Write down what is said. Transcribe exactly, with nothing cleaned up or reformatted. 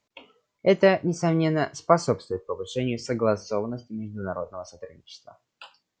Это, несомненно, способствует повышению согласованности международного сотрудничества.